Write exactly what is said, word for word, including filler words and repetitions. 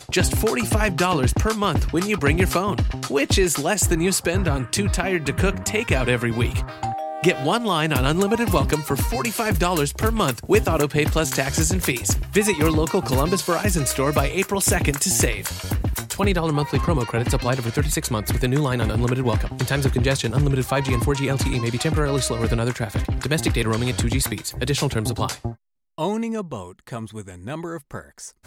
Just forty-five dollars per month when you bring your phone, which is less than you spend on Too Tired to Cook takeout every week. Get one line on Unlimited Welcome for forty-five dollars per month with AutoPay plus taxes and fees. Visit your local Columbus Verizon store by April second to save. twenty dollars monthly promo credits applied over thirty-six months with a new line on Unlimited Welcome. In times of congestion, unlimited five G and four G L T E may be temporarily slower than other traffic. Domestic data roaming at two G speeds. Additional terms apply. Owning a boat comes with a number of perks,